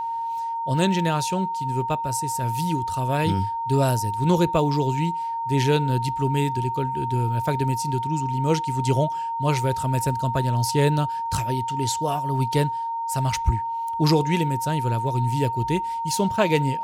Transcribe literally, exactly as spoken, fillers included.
On a une génération qui ne veut pas passer sa vie au travail mmh. de A à Z. Vous n'aurez pas aujourd'hui des jeunes diplômés de l'école de, de la fac de médecine de Toulouse ou de Limoges qui vous diront « Moi, je veux être un médecin de campagne à l'ancienne, travailler tous les soirs, le week-end. » Ça ne marche plus. Aujourd'hui, les médecins, ils veulent avoir une vie à côté. Ils sont prêts à gagner